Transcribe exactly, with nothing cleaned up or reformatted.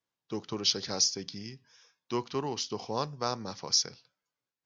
دکتر شکستگی، دکتر استخوان و مفاصل